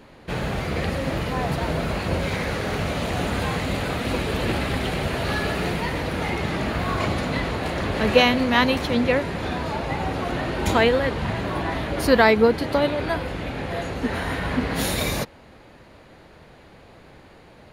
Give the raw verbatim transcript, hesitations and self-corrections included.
Again, money changer. Toilet. Should I go to toilet now?